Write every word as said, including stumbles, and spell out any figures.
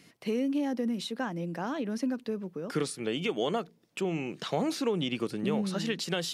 대응해야 되는 이슈가 아닌가 이런 생각도 해보고요. 그렇습니다. 이게 워낙 좀 당황스러운 일이거든요. 음. 사실 지난